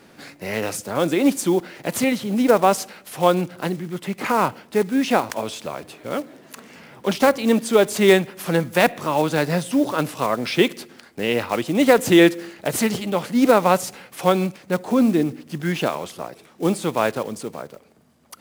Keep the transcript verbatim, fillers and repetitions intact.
Nee, das, da hören Sie eh nicht zu. Erzähle ich Ihnen lieber was von einem Bibliothekar, der Bücher ausleiht. Ja? Und statt Ihnen zu erzählen von einem Webbrowser, der Suchanfragen schickt, nee, habe ich Ihnen nicht erzählt, erzähle ich Ihnen doch lieber was von einer Kundin, die Bücher ausleiht und so weiter und so weiter.